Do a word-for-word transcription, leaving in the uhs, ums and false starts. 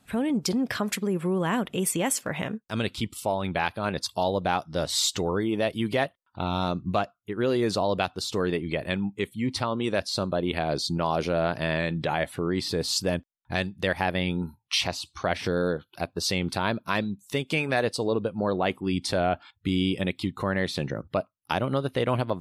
Ronan didn't comfortably rule out A C S for him. I'm going to keep falling back on it's all about the story that you get. Um, but it really is all about the story that you get. And if you tell me that somebody has nausea and diaphoresis, then and they're having chest pressure at the same time, I'm thinking that it's a little bit more likely to be an acute coronary syndrome. But I don't know that they don't have a